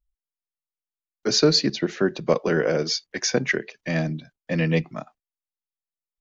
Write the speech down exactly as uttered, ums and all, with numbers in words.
Associates referred to Butler as "eccentric" and "an enigma".